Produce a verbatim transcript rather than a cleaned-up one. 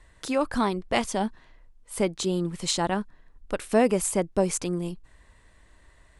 "Your kind better," said Jean with a shudder, but Fergus said boastingly,